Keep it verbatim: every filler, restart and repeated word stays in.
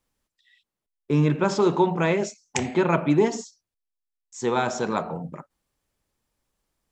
En el plazo de compra es con qué rapidez se va a hacer la compra.